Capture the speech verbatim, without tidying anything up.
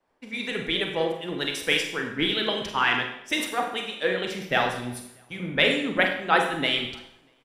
If you that have been involved in the Linux space for a really long time, since roughly the early two thousands, you may recognize the name